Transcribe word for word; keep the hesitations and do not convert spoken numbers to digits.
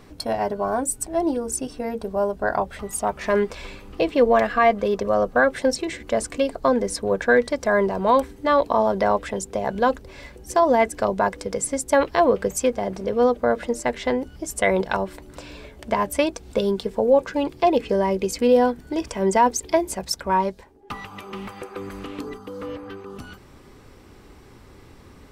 to advanced, and you'll see here developer options section. If you want to hide the developer options, you should just click on the switcher to turn them off. Now all of the options, they are blocked. So let's go back to the system, and we could see that the developer options section is turned off. That's it. Thank you for watching, and if you like this video, leave thumbs up and subscribe.